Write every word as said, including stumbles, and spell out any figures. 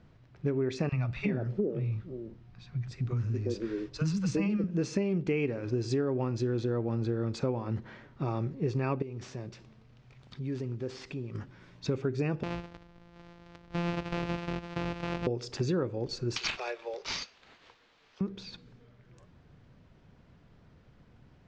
that we're sending up here. We, so we can see both of these. So this is the same the same data, the zero one zero zero one zero and so on, um, is now being sent using this scheme. So for example, volts to zero volts. So this is five volts. Oops.